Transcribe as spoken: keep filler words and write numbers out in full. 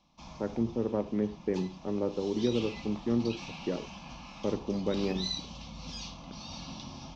S'ha conservat més temps en la teoria de les funcions especials, per conveniència.